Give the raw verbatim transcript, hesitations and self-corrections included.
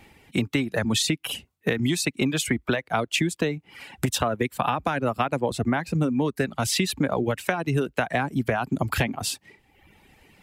en del af musik, uh, Music Industry Blackout Tuesday. Vi træder væk fra arbejdet og retter vores opmærksomhed mod den racisme og uretfærdighed, der er i verden omkring os.